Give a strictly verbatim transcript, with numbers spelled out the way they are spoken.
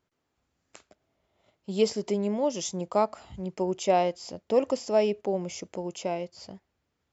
если ты не можешь никак не получается только своей помощью получается